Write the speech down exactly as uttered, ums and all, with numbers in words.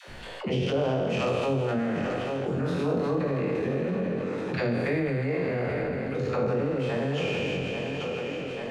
مش مش عارفين. وفي نفس الوقت هو كان كان في بتقدرين مش عارف